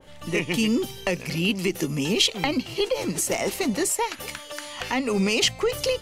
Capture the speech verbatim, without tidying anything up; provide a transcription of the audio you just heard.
The king agreed with Umesh and hid himself in the sack. And Umesh quickly